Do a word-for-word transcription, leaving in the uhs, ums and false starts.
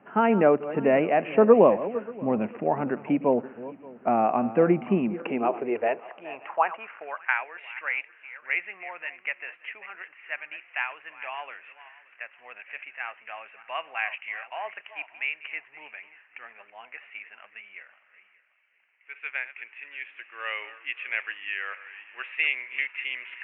high notes today at Sugarloaf. More than four hundred people uh, on thirty teams came out for the event, skiing twenty-four hours straight, raising more than, get this, two hundred seventy thousand dollars. That's more than fifty thousand dollars above last year, all to keep Maine kids moving during the longest season of the year. This event continues to grow each and every year. We're seeing new teams